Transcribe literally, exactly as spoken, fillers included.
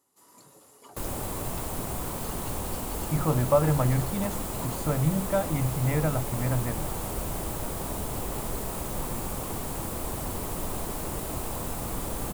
Hijo de padres mallorquines, cursó en Inca y en Ginebra las primeras letras.